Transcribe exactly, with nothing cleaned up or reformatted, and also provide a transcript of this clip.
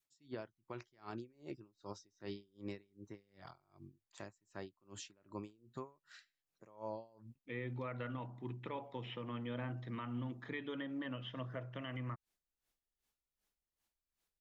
consigliarti qualche anime, che non so se sei inerente a, cioè se sai, conosci l'argomento, però Eh, guarda, no, purtroppo sono ignorante, ma non credo nemmeno, sono cartoni animati.